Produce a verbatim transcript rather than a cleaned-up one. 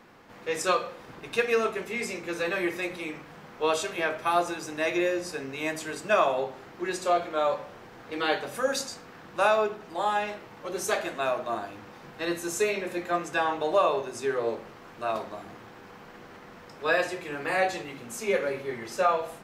Okay, so it can be a little confusing because I know you're thinking, well, shouldn't we have positives and negatives? And the answer is no. We're just talking about, am I at the first loud line or the second loud line? And it's the same if it comes down below the zero loud line. Well, as you can imagine, you can see it right here yourself.